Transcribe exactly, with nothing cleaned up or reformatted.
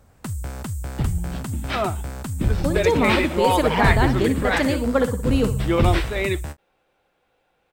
கொஞ்சமாவது பேச விட்டால்தான் என் பிரச்சனை உங்களுக்கு புரியும்.